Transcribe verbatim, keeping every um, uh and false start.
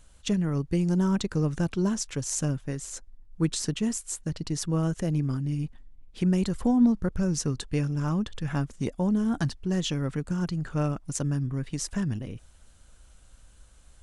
General being an article of that lustrous surface, which suggests that it is worth any money, he made a formal proposal to be allowed to have the honour and pleasure of regarding her as a member of his family.